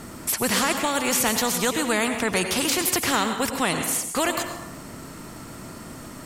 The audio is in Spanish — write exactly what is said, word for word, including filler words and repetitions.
With high-quality essentials you'll be wearing for vacations to come with Quince. Go to